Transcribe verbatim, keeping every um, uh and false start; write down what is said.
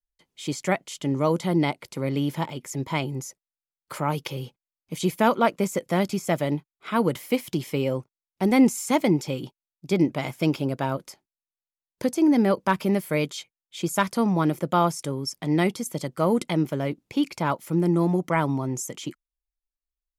She stretched and rolled her neck to relieve her aches and pains. Crikey, if she felt like this at thirty-seven, how would fifty feel? And then seventy? Didn't bear thinking about. Putting the milk back in the fridge, she sat on one of the bar stools and noticed that a gold envelope peeked out from the normal brown ones that she